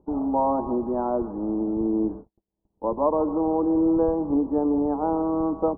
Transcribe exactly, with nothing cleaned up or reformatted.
الله بعزيز وبرزوا لله جميعا